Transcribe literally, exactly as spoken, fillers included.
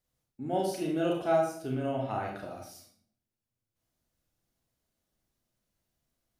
Mostly middle class to middle high class.